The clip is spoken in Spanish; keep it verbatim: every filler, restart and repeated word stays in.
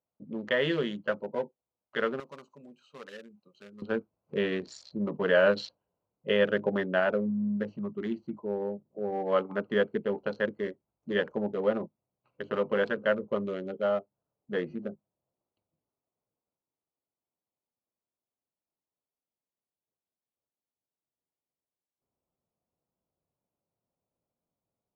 Nunca he ido y tampoco creo que no conozco mucho sobre él, entonces no sé eh, si me podrías eh, recomendar un destino turístico o alguna actividad que te gusta hacer que dirías como que bueno, eso lo podría acercar cuando venga acá de visita.